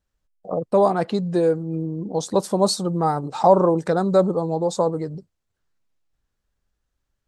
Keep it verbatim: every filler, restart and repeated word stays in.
طبعا اكيد م، مواصلات في مصر مع الحر والكلام ده بيبقى الموضوع صعب جدا.